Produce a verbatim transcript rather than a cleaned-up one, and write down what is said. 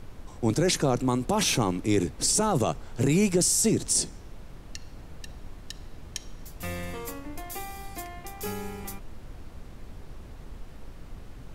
Un treškārt man pašam ir sava Rīgas sirds.